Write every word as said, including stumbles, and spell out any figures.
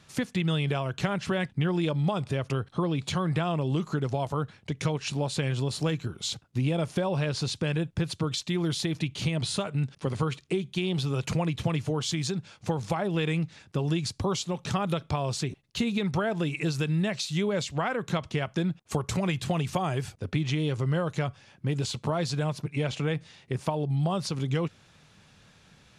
fifty million dollars contract nearly a month after Hurley turned down a lucrative offer to coach the Los Angeles Lakers. The N F L has suspended Pittsburgh Steelers safety Cam Sutton for the first eight games of the twenty twenty-four season for violating the league's personal conduct policy. Keegan Bradley is the next U S Ryder Cup captain for twenty twenty-five. The P G A of America made the surprise announcement yesterday. It followed months of negotiations.